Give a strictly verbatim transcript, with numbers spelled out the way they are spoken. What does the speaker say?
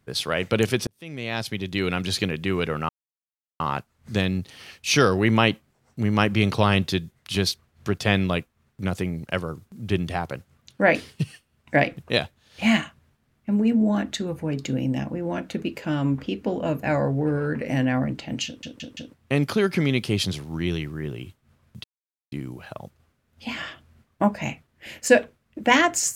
this, right? But if it's a thing they ask me to do and I'm just going to do it or not, not, then sure, we might we might be inclined to just pretend like nothing ever didn't happen. Right. Right. Yeah. Yeah. And we want to avoid doing that. We want to become people of our word and our intention. And clear communications really, really do help. Yeah. Okay. So that's